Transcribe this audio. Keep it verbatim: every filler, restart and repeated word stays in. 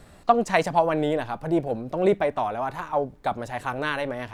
ต้องใช้เฉพาะวันนี้แหละครับพอดีผมต้องรีบไปต่อแล้วว่าถ้าเอากลับมาใช้ครั้งหน้าได้ไหมครับ